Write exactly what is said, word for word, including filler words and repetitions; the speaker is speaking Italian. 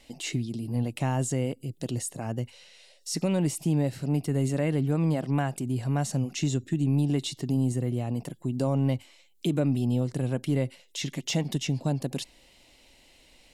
civili nelle case e per le strade. Secondo le stime fornite da Israele, gli uomini armati di Hamas hanno ucciso più di mille cittadini israeliani, tra cui donne e bambini, oltre a rapire circa centocinquanta persone.